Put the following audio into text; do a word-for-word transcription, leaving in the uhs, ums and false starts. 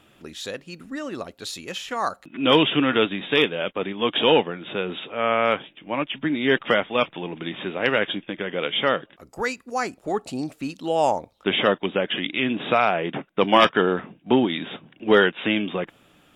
He said he'd really like to see a shark. No sooner does he say that, but he looks over and says, uh, why don't you bring the aircraft left a little bit? He says, I actually think I got a shark. A great white, fourteen feet long. The shark was actually inside the marker buoys, where it seems like